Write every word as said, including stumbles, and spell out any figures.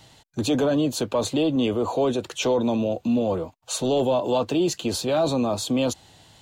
где границы последней выходят к Черному морю. Слово «латрийский» связано с местом